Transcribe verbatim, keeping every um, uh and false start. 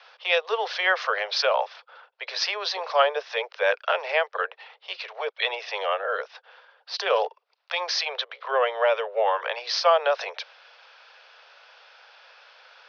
He had little fear for himself, because he was inclined to think that, unhampered, he could whip anything on earth. Still, things seemed to be growing rather warm, and he saw nothing to